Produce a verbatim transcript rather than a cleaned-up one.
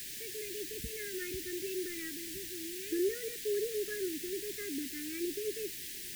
से ना हमारी कंप्लेन बराबर भी सुनी है। हमने उन्हें पूरी इन्फॉर्मेशन के साथ बताया, लेकिन फिर